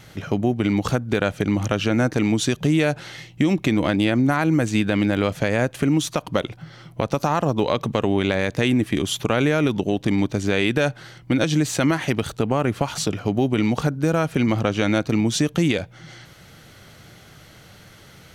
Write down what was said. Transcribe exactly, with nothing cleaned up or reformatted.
الحبوب المخدرة في المهرجانات الموسيقية يمكن أن يمنع المزيد من الوفيات في المستقبل، وتتعرض أكبر ولايتين في أستراليا لضغوط متزايدة من أجل السماح باختبار فحص الحبوب المخدرة في المهرجانات الموسيقية.